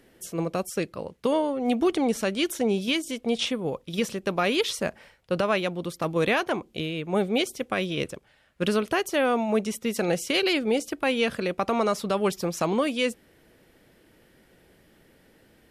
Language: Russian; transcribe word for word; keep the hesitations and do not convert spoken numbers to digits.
на мотоцикл, то не будем ни садиться, ни ездить, ничего. Если ты боишься, то давай я буду с тобой рядом, и мы вместе поедем. В результате мы действительно сели и вместе поехали. Потом она с удовольствием со мной ездит.